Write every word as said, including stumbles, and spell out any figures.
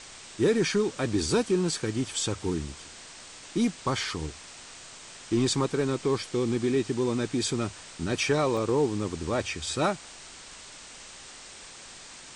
я решил обязательно сходить в Сокольники. И пошел. И несмотря на то, что на билете было написано «начало ровно в два часа»,